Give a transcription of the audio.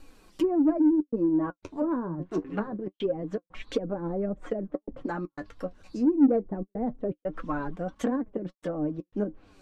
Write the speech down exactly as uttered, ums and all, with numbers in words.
Śpiewanina, płacz, baby siedzą, śpiewają serdecznie na matko. Inne tam lecą się kładą, traktor stoi. No,